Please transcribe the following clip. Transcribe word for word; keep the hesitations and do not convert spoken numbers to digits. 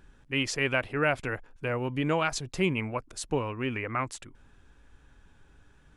They say that hereafter there will be no ascertaining what the spoil really amounts to.